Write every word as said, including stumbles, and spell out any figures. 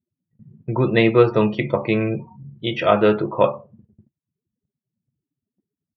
Good neighbours don't keep talking each other to court.